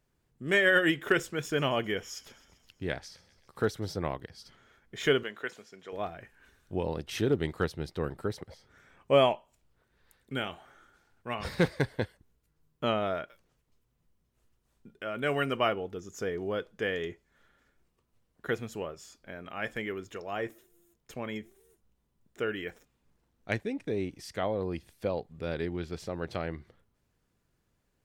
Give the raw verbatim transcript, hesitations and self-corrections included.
Merry Christmas in August. Yes, Christmas in August. It should have been Christmas in July. Well, it should have been Christmas during Christmas. Well, no, wrong. uh, uh, nowhere in the Bible does it say what day Christmas was, and I think it was July twentieth, thirtieth. I think they scholarly felt that it was a summertime